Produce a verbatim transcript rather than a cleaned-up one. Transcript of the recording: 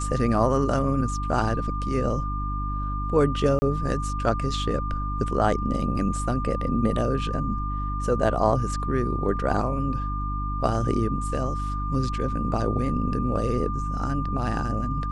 sitting all alone astride of a keel, for Jove had struck his ship with lightning and sunk it in mid-ocean, so that all his crew were drowned, while he himself was driven by wind and waves onto my island.